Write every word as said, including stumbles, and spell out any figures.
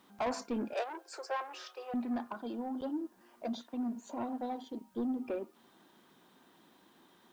Aus den eng zusammenstehenden Areolen entspringen zahlreiche dünne gelbe